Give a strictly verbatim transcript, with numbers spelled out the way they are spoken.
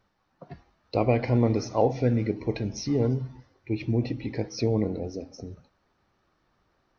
Dabei kann man das aufwendige Potenzieren durch Multiplikationen ersetzen.